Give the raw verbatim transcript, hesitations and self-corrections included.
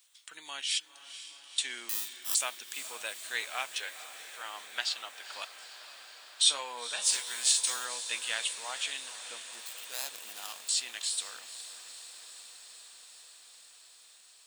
pretty much to stop the people that create object from messing up the clip. So that's it for this tutorial. Thank you guys for watching. Don't forget to subscribe, and I'll see you next tutorial.